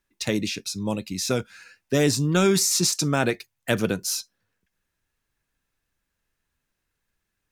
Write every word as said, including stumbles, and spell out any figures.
dictatorships and monarchies. So there's no systematic evidence